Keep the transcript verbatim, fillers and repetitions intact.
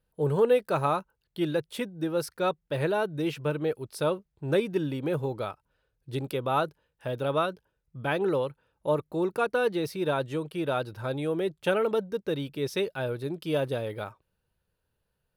उन्होंने कहा कि लच्छित दिवस का पहला देशभर में उत्सव नई दिल्ली में होगा, जिनके बाद हैदराबाद, बैंगलोर और कोलकाता जैसी राज्यों की राजधानियों में चरणबद्ध तरीके से आयोजन किया जाएगा।